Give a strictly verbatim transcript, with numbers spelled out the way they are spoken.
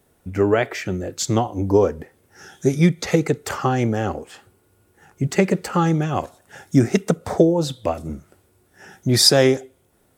direction that's not good, that you take a time out. You take a time out. You hit the pause button. You say,